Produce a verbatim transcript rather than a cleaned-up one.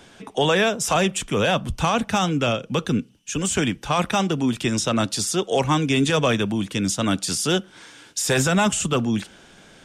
olaya sahip çıkıyorlar. Ya bu Tarkan da, bakın şunu söyleyeyim, Tarkan da bu ülkenin sanatçısı, Orhan Gencebay da bu ülkenin sanatçısı, Sezen Aksu da bu ülkenin